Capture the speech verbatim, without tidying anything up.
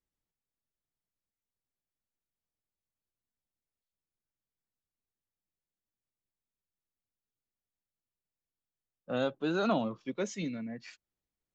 É, pois é, não, eu fico assim, né?